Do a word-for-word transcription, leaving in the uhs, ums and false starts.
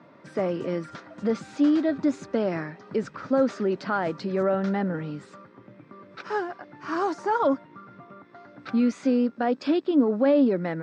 say is, the seed of despair is closely tied to your own memories. Uh, how so? You see, by taking away your memories,